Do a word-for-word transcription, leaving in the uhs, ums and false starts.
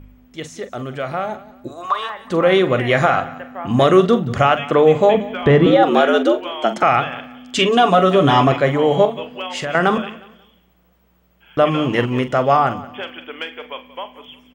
इत्यस्य अनुजः ऊमैत्तुरैवर्यः मरुदु भ्रात्रोः पेरिय मरुदु तथा चिन्न मरुदु नामकयोः शरणं निर्मितवान्.